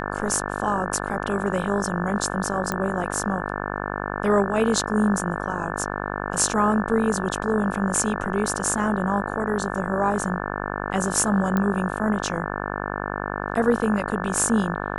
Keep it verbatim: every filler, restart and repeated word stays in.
Crisp fogs crept over the hills and wrenched themselves away like smoke. There were whitish gleams in the clouds. A strong breeze which blew in from the sea produced a sound in all quarters of the horizon, as of someone moving furniture. Everything that could be seen,